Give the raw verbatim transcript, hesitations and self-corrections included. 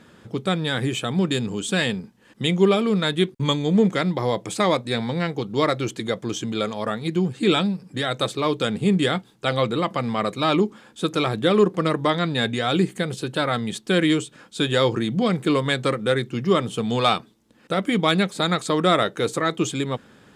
Kutannya Hishamuddin Hussein. Minggu lalu Najib mengumumkan bahwa pesawat yang mengangkut dua ratus tiga puluh sembilan orang itu hilang di atas lautan Hindia tanggal delapan Maret lalu setelah jalur penerbangannya dialihkan secara misterius sejauh ribuan kilometer dari tujuan semula. Tapi banyak sanak saudara ke seratus lima